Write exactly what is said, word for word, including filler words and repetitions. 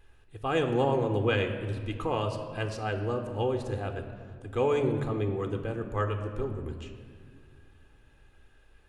If I am long on the way, it is because, as I love always to have it, the going and coming were the better part of the pilgrimage.